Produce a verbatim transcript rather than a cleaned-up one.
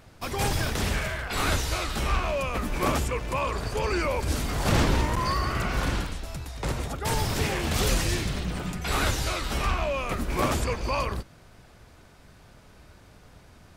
Hadouken! Master power! Muscle power volume! Hadouken! Master power! Muscle power!